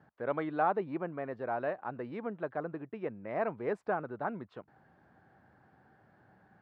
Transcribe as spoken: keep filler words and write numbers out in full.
திறமையில்லாத event மேனேஜரால அந்த ஈவென்ட்ல கலந்துகிட்டு என் நேரம் வேஸ்ட் ஆனது தான் மிச்சம்.